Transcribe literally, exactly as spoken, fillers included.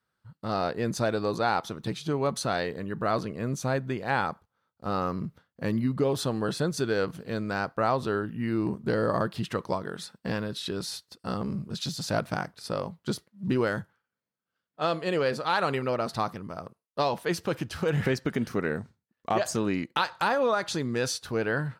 uh, inside of those apps. If it takes you to a website and you're browsing inside the app, um, and you go somewhere sensitive in that browser, you there are keystroke loggers, and it's just um, it's just a sad fact. So just beware. Um, anyways, I don't even know what I was talking about. Oh, Facebook and Twitter. Facebook and Twitter. Obsolete. Yeah, I, I will actually miss Twitter.